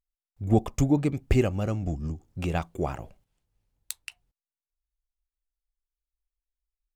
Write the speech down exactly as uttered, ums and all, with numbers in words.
Guok tugo gi mpira marambulu gi rakwaro.